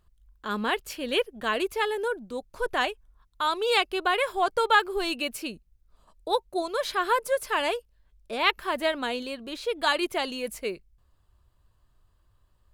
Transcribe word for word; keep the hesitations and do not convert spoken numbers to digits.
আমার ছেলের গাড়ি চালানোর দক্ষতায় আমি একেবারে হতবাক হয়ে গেছি! ও কোনও সাহায্য ছাড়াই এক হাজার মাইলের বেশি গাড়ি চালিয়েছে!